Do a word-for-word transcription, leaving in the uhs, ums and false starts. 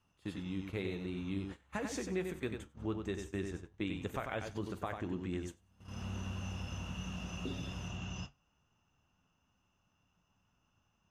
to the U K and E U. How significant would this visit be? The fact, I suppose, the fact it would be his.